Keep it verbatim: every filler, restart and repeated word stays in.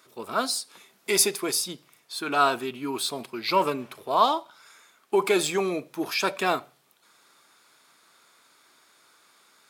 province. Et cette fois-ci, cela avait lieu au centre Jean vingt-trois. Occasion pour chacun